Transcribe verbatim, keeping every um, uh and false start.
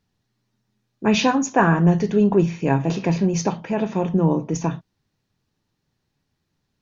Mae siawns da nad ydw i'n gweithio, felly gallwn ni stopio ar y ffordd nôl dydd Sadwrn.